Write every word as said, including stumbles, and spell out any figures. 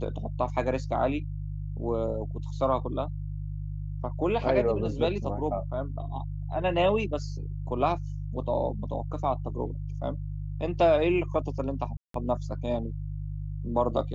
تحطها في حاجه ريسك عالي و- وتخسرها كلها. فكل الحاجات دي ايوه بالنسبه لي بالظبط معاك تجربه، حق. فاهم؟ انا ناوي، بس كلها في- متو- متوقفه على التجربه، أنت فاهم؟ انت ايه الخطط اللي انت حاططها لنفسك يعني برضك؟